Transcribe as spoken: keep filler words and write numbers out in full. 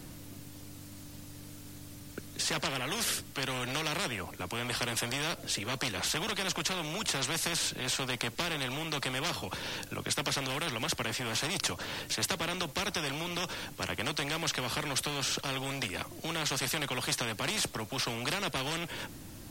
Se apaga la luz, pero no la radio. La pueden dejar encendida si va a pilas. Seguro que han escuchado muchas veces eso de que paren el mundo que me bajo. Lo que está pasando ahora es lo más parecido a ese dicho. Se está parando parte del mundo para que no tengamos que bajarnos todos algún día. Una asociación ecologista de París propuso un gran apagón